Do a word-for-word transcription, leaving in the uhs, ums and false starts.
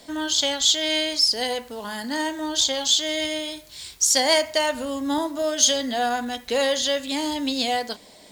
Mon cherché, c'est pour un amant cherché. C'est à vous, mon beau jeune homme, que je viens m'y adresser.